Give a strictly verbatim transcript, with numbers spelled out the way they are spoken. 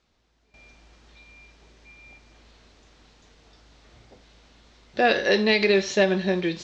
That a negative seven hundred